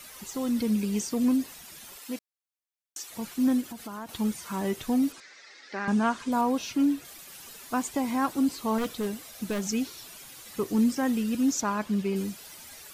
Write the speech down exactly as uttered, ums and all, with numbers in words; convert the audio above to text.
so in den Lesungen mit offenen Erwartungshaltung danach lauschen, was der Herr uns heute über sich für unser Leben sagen will.